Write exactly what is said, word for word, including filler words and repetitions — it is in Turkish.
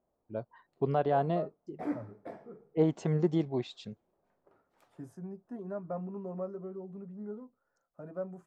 Bunlar yani eğitimli değil bu iş için. Kesinlikle inan ben bunun normalde böyle olduğunu bilmiyordum. Hani ben bu